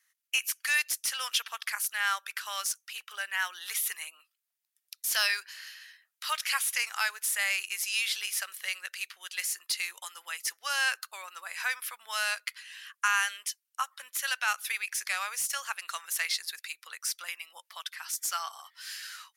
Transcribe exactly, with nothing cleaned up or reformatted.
it's good to launch a podcast now because people are now listening. So podcasting, I would say, is usually something that people would listen to on the way to work or on the way home from work. And up until about three weeks ago, I was still having conversations with people explaining what podcasts are.